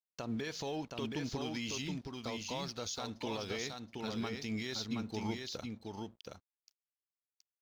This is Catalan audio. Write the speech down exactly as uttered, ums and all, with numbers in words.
També fou tot un prodigi que el cos de Sant Oleguer es mantingués incorrupte.